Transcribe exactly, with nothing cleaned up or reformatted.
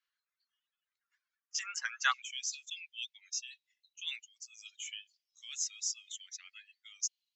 金城江区是中国广西壮族自治区河池市所辖的一个市。